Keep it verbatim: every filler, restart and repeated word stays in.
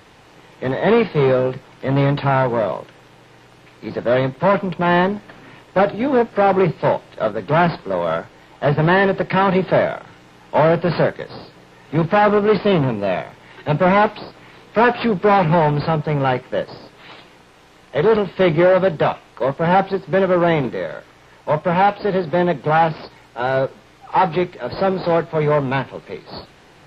in any field in the entire world. He's a very important man, but you have probably thought of the glassblower as the man at the county fair or at the circus. You've probably seen him there, and perhaps, perhaps you've brought home something like this. A little figure of a duck, or perhaps it's been of a reindeer, or perhaps it has been a glass uh, object of some sort for your mantelpiece.